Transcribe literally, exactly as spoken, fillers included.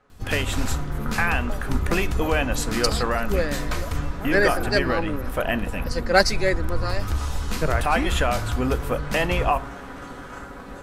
patience, and complete awareness of your surroundings. You've got to be ready for anything. Tiger sharks will look for any op